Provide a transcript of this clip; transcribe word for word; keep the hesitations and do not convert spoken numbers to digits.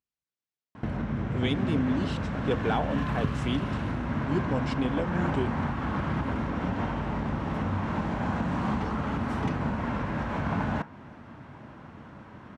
Wenn dem Licht der Blauanteil fehlt, wird man schneller müde.